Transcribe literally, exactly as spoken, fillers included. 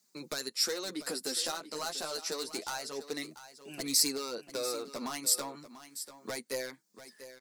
by the trailer, because the shot, the last shot of the trailer is the eyes opening, and you see the the the Mind Stone right there.